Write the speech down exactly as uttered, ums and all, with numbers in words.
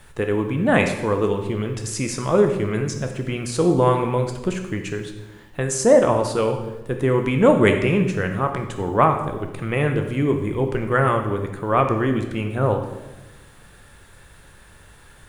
that it would be nice for a little human to see some other humans after being so long amongst bush creatures, and said also that there would be no great danger in hopping to a rock that would command a view of the open ground where the corroboree was being held.